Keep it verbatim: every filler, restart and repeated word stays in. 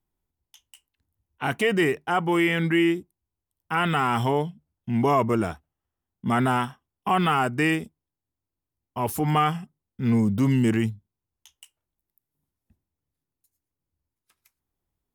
Akịdị abụghị nri a na-ahụ mgbe ọbụla, mana ọ na-adị ọfụma n'udu mmiri.